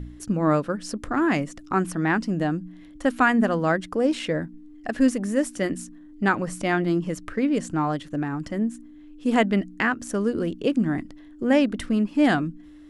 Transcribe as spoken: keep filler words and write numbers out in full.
was moreover surprised, on surmounting them, to find that a large glacier, of whose existence, notwithstanding his previous knowledge of the mountains, he had been absolutely ignorant, lay between him